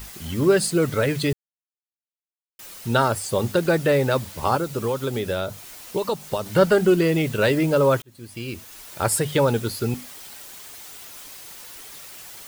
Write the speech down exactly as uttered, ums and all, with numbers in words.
యుఎస్లో డ్రైవ్ చేసి నా సొంత గడ్డ అయిన భారత్ రోడ్ల మీద ఒక పద్ధతంటూ లేని డ్రైవింగ్ అలవాట్లు చూసి అసహ్యం అనిపిస్తుంది.